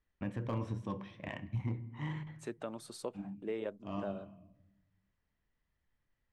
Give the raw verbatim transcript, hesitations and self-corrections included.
من ستة ونص الصبح يعني. ستة ونص الصبح ليه يا ابني انت؟ اه